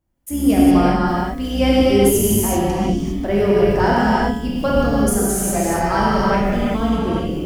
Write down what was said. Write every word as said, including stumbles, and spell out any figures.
CMR ಪಿಎಲ್ಎಸಿ IT ಪ್ರಯೋಗಕ್ಕಾಗಿ ಇಪ್ಪತ್ತೊಂದು ಸಂಸ್ಥೆಗಳ ಆಯ್ಕೆ ಪಟ್ಟಿ ಮಾಡಿದೆ.